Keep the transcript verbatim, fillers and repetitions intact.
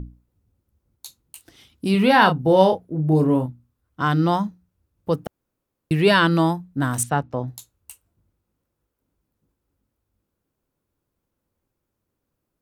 iri abụọ ugboro anọ pụtara iri anọ na asatọ.